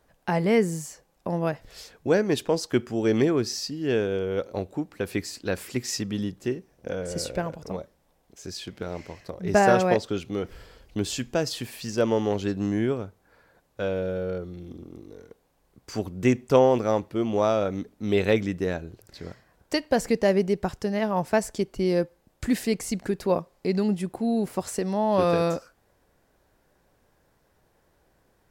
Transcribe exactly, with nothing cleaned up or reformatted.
à l'aise, en vrai. Ouais, mais je pense que pour aimer aussi, euh, en couple, la, flex- la flexibilité... Euh, c'est super important. Ouais, c'est super important. Et bah, ça, je ouais. pense que je me, je me suis pas suffisamment mangé de mur euh, pour détendre un peu, moi, m- mes règles idéales, tu vois. Peut-être parce que tu avais des partenaires en face qui étaient plus flexibles que toi. Et donc, du coup, forcément... Peut-être. Euh...